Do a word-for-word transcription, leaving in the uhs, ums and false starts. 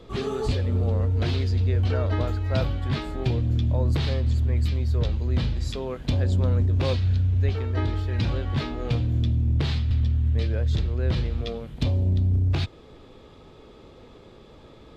do this anymore. My knees are giving out, about to clap through the floor. All this pain just makes me so unbelievably sore. I just wanna give up, thinking maybe I shouldn't live anymore. Maybe I shouldn't live anymore.